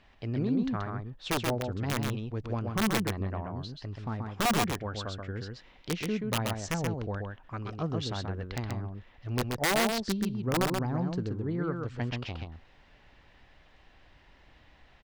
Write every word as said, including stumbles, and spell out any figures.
In the meantime, Sir Walter Manny, with one hundred men-at-arms and five hundred horse archers, issued by a sally-port on the other side of the town, and with all speed rode round to the rear of the French camp.